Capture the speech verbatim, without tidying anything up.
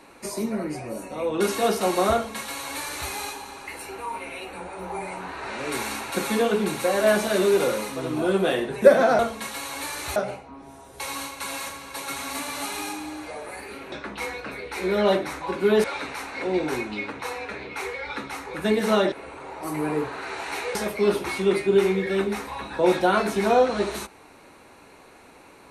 Scenery, bro. Oh, let's go, Salman. Katrina looking badass. Hey, look at her, like a mermaid. You know, like the dress. Oh, the thing is, like, I'm ready. Of course, she looks good at anything. Both dance, you know, like.